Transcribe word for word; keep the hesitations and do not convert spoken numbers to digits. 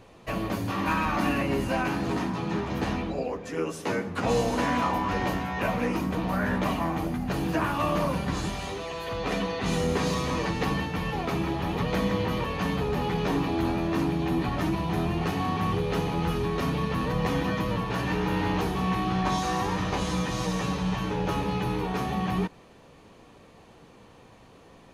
Or just a cold and on don't even worry about down.